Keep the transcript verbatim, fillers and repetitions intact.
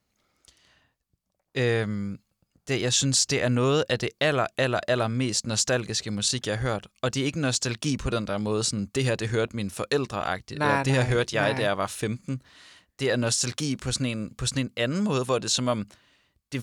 Øhm, det, jeg synes, det er noget af det aller, aller, aller mest nostalgiske musik, jeg har hørt. Og det er ikke nostalgi på den der måde, sådan, det her, det hørte mine forældre-agtigt. Nej, eller, det her nej, hørte jeg, nej. da jeg var femten. Det er nostalgi på sådan, en, på sådan en anden måde, hvor det er som om, det